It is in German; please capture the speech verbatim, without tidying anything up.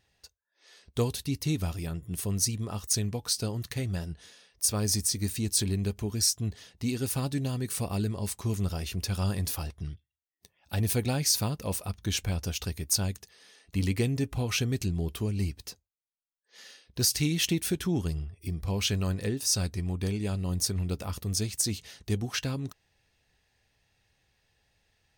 Dort die T-Varianten von sieben achtzehn Boxster und Cayman, zweisitzige Vierzylinder-Puristen, die ihre Fahrdynamik vor allem auf kurvenreichem Terrain entfalten. Eine Vergleichsfahrt auf abgesperrter Strecke zeigt, die Legende Porsche Mittelmotor lebt. Das T steht für Touring, im Porsche neun elf seit dem Modelljahr neunzehnhundertachtundsechzig der Buchstaben